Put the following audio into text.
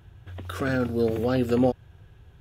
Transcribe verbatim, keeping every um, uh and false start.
crowd will wave them off.